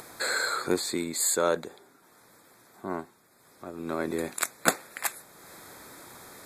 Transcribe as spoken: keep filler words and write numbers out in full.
Let's see, Sud. Huh. I have no idea.